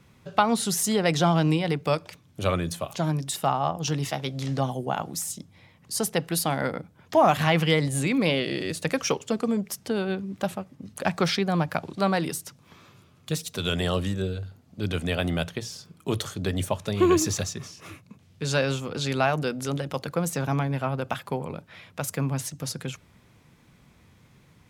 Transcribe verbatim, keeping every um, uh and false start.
Je pense aussi avec Jean-René à l'époque. Jean-René Dufort. Jean-René Dufort. Je l'ai fait avec Gilda Roy aussi. Ça, c'était plus un... Pas un rêve réalisé, mais c'était quelque chose. C'était comme une petite euh, affaire à cocher dans ma case, dans ma liste. Qu'est-ce qui t'a donné envie de, de devenir animatrice, outre Denis Fortin et le six à six? J'ai, j'ai l'air de dire de n'importe quoi, mais c'est vraiment une erreur de parcours, là. Parce que moi, c'est pas ça que je...